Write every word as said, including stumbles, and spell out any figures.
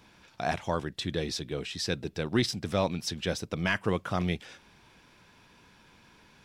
at Harvard two days ago. She said that uh, recent developments suggest that the macroeconomy